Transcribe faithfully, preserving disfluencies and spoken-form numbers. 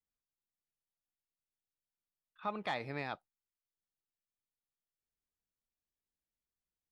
ข้าวมันไก่ใช่ไหมครับ